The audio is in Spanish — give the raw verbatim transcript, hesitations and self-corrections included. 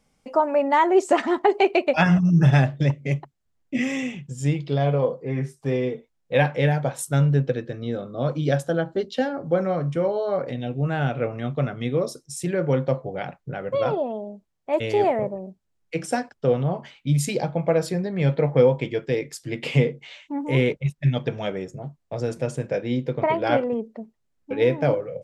Combinarlo y sale. Ándale. Sí, claro, este era, era bastante entretenido, ¿no? Y hasta la fecha, bueno, yo en alguna reunión con amigos sí lo he vuelto a jugar, la verdad. Sí, es Eh, chévere. exacto, ¿no? Y sí, a comparación de mi otro juego que yo te expliqué, Ujú, eh, este no te mueves, ¿no? O sea, estás sentadito con tu lápiz, tranquilito. libreta Mm, o, lo-